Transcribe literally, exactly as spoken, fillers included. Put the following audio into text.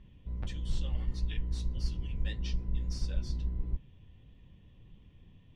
Two songs explicitly mention incest.